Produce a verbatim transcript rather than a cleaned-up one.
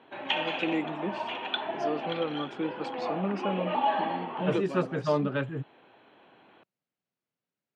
Aber gelegentlich. Also es muss dann natürlich was Besonderes sein. Und das ist was Besonderes.